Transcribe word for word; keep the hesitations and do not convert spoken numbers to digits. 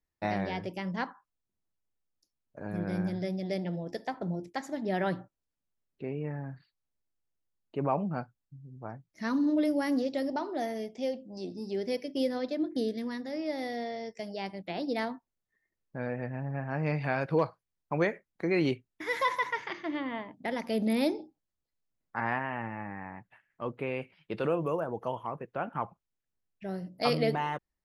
càng dài thì càng thấp. À, nhìn lên nhìn lên nhìn lên đồng hồ tích tắc, đồng hồ tích tắc sắp hết giờ rồi. Cái cái bóng hả? Không phải. Không, không liên quan gì hết trơn, cái bóng là theo dựa theo cái kia thôi chứ mất gì liên quan tới uh, càng già càng trẻ gì đâu. À, à, thua, không biết cái cái gì. Đó là cây nến. À, ok, vậy tôi đối với bố bạn một câu hỏi về toán học. Rồi, ê, âm được. ba